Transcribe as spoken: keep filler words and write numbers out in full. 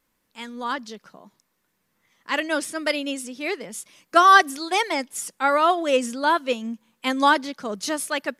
and logical. I don't know, somebody needs to hear this. God's limits are always loving and logical, just like a